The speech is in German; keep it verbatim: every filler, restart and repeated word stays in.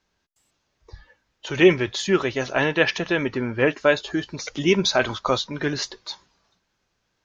Zudem wird Zürich als eine der Städte mit den weltweit höchsten Lebenshaltungskosten gelistet.